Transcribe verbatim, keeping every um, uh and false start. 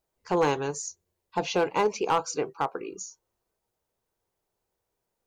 calamus have shown antioxidant properties.